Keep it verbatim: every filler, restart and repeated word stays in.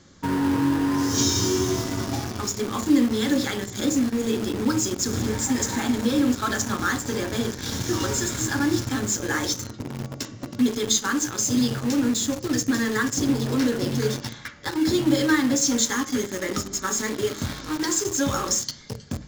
Aus dem offenen Meer durch eine Felsenhöhle in die Nordsee zu flitzen, ist für eine Meerjungfrau das Normalste der Welt. Für uns ist es aber nicht ganz so leicht. Mit dem Schwanz aus Silikon und Schuppen ist man an Land ziemlich unbeweglich. Darum kriegen wir immer ein bisschen Starthilfe, wenn es ins Wasser geht. Und das sieht so aus.